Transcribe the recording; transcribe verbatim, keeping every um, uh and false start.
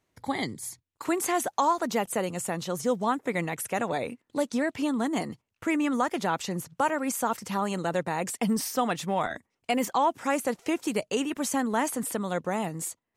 Quince. Quince has all the jet-setting essentials you'll want for your next getaway, like European linen, premium luggage options, buttery soft Italian leather bags, and so much more. And is all priced at fifty to eighty percent less than similar brands.